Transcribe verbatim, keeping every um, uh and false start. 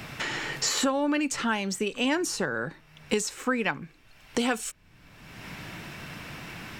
So many times the answer is freedom. They have